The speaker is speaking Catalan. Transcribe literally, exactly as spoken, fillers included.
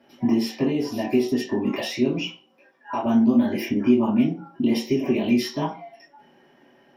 Després d'aquestes publicacions, abandona definitivament l'estil realista